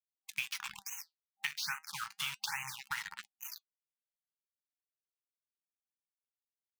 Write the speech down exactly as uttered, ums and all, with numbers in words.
speech clips, except for a few tiny records.